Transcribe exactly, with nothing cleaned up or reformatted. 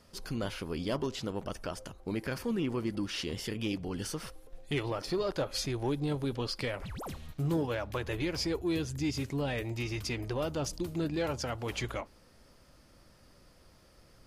нашего яблочного подкаста. У микрофона его ведущие Сергей Болесов и Влад Филатов. Сегодня в выпуске. Новая бета-версия о эс десять Lion десять точка семь точка два доступна для разработчиков.